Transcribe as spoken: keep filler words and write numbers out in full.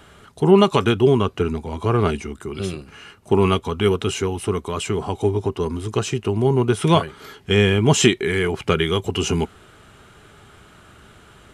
コロナ禍でどうなっているのかわからない状況です、うん、コロナ禍で私はおそらく足を運ぶことは難しいと思うのですが、はい、えー、もし、えー、お二人が今年も